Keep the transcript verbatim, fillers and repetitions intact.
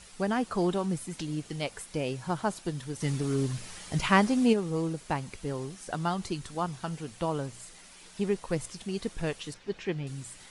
When I called on Missus Lee the next day, her husband was in the room, and handing me a roll of bank bills, amounting to one hundred dollars, he requested me to purchase the trimmings